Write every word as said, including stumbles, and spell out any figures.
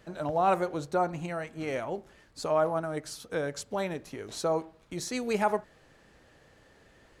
And a lot of it was done here at Yale, so I want to ex uh, explain it to you. So you see we have a